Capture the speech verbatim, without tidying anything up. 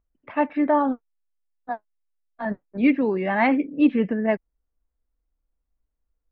他知道了，呃，女主原来一直都在